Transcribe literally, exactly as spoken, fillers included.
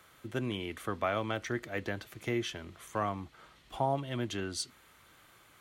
the need for biometric identification from palm images